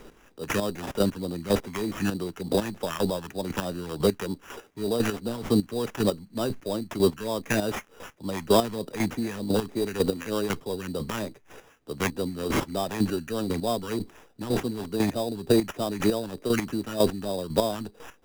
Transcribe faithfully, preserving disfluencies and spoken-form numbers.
The Chargers sent an investigation into a complaint filed by the twenty-five-year-old victim. He alleges Nelson forced him at knife point to withdraw cash from a drive-up A T M located at an area Florinda Bank. The victim was not injured during the robbery. Nelson was being held at the Page County Jail on a thirty-two thousand dollars bond.